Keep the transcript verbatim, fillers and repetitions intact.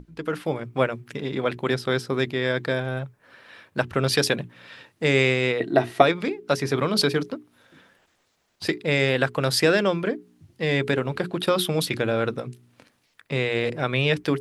de perfume. Bueno, que igual curioso eso de que acá las pronunciaciones. Eh, las cinco B, así se pronuncia, ¿cierto? Sí, eh, las conocía de nombre, eh, pero nunca he escuchado su música, la verdad. Eh, a mí este